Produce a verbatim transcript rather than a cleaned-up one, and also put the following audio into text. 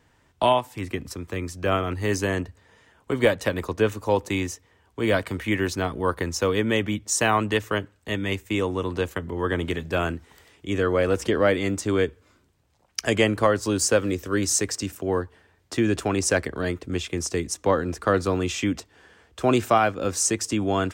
off. He's getting some things done on his end. We've got technical difficulties. We got computers not working. So it may be sound different. It may feel a little different, but we're going to get it done either way. Let's get right into it. Again, Cards lose seventy-three sixty-four to the twenty-second ranked Michigan State Spartans. Cards only shoot twenty-five of sixty-one